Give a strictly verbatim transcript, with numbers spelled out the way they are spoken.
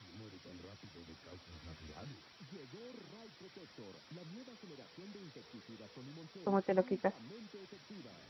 muere tan rápido de causas naturales. Llegó Ray Protector, la nueva generación de insecticidas con limonchero. ¿Cómo te lo quitas?